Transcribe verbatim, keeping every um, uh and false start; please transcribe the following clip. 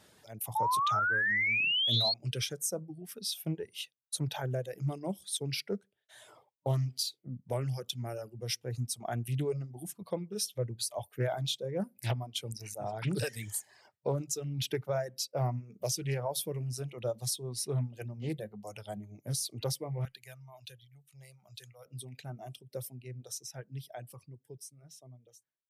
einfach heutzutage 'n enorm unterschätzter Beruf ist, finde ich. Zum Teil leider immer noch so 'n Stück. Und wollen heute mal darüber sprechen, zum einen, wie du in den Beruf gekommen bist, weil du bist auch Quereinsteiger, kann man schon so sagen. Allerdings. Und so 'n Stück weit, ähm, was so die Herausforderungen sind oder was so das ähm, Renommee der Gebäudereinigung ist. Und das wollen wir heute gerne mal unter die Lupe nehmen und den Leuten so 'n kleinen Eindruck davon geben, dass es halt nicht einfach nur Putzen ist, sondern dass